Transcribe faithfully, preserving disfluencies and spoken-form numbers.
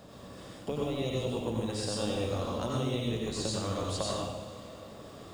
قل من يرزقكم من السماء والأرض أمن يملك السمع والأبصار